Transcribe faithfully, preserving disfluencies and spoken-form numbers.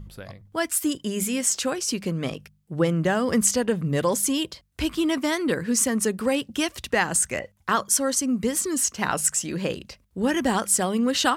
I'm saying. What's the easiest choice you can make? Window instead of middle seat? Picking a vendor who sends a great gift basket? Outsourcing business tasks you hate? What about selling with Shopify?